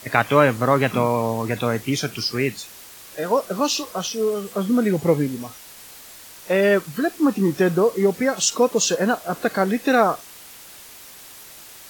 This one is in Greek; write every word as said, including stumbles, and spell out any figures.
εκατό ευρώ για το, για το ετήσιο του Switch. Εγώ, εγώ σου, ας, ας δούμε λίγο προβλήμα. Ε, βλέπουμε τη Nintendo η οποία σκότωσε ένα από τα καλύτερα